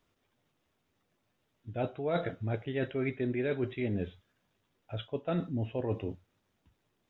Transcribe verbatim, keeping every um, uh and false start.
Datuak makillatu egiten dira gutxienez, askotan mozorrotu.